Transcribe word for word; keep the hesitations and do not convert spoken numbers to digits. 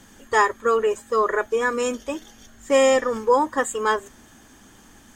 El militar progresó rápidamente, se derrumbó casi más